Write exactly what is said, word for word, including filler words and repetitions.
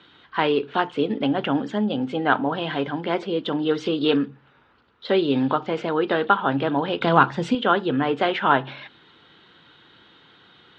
係發展另一種新型戰略武器系統嘅一次重要試驗。雖然國際社會對北韓嘅武器計劃實施咗嚴厲制裁，